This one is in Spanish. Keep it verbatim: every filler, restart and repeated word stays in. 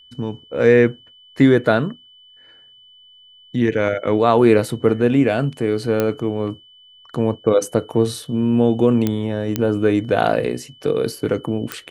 budismo eh, tibetano y era, wow, y era súper delirante, o sea, como, como toda esta cosmogonía y las deidades y todo esto era como, uf,